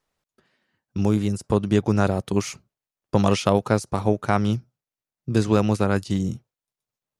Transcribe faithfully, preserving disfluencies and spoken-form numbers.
"Mój więc podbiegł na ratusz, po marszałka z pachołkami, by złemu zaradzili."